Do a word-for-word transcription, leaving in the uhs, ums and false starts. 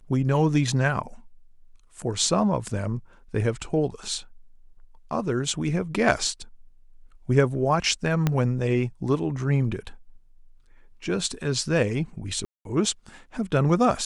We know these now. For some of them they have told us. Others we have guessed. We have watched them when they little dreamed it, just as they, we suppose, have done with us.